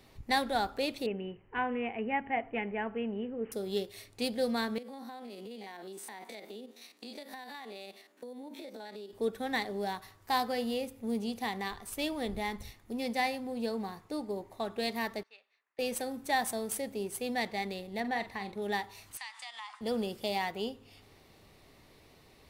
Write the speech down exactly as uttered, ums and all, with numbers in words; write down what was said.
နောက်တော့ပေးဖြေမီအောင်လျင်အရက်ဖက်ပြန်ပြောင်းပေးမည်ဟုဆို၍ဒီပလိုမာမေခွန်းဟောင်းလေလေလာပြီးစာတက်သည်ဒီတစ်ခါကလည်းဘုံမှုဖြစ်သွားသည့်ကိုထွန်းနိုင်ဦးဟာကာကွယ်ရေးဝန်ကြီးဌာနစေးဝန်ထမ်းညွှန်ကြားရေးမှူးရုံးမှာသူ့ကိုခေါ်တွဲထားတဲ့ဖြင့်တေဆုံးကြဆုံးစစ်သည်စေးမှတ်တန်းနှင့်လက်မှတ်ထိုင်ထိုးလိုက်စာတက်လိုက်လုပ်နေခဲ့ရသည်